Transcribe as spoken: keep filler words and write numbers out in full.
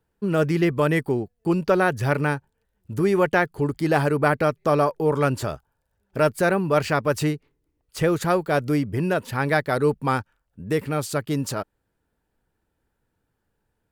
नदीले बनेको कुन्तला झरना दुईवटा खुड्किलाहरूबाट तल ओर्लन्छ र चरम वर्षापछि छेउछाउका दुई भिन्न छाँगाका रूपमा देख्न सकिन्छ।